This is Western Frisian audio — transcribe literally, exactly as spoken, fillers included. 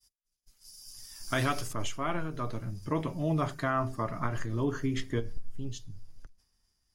Hy hat derfoar soarge dat der in protte oandacht kaam foar archeologyske fynsten.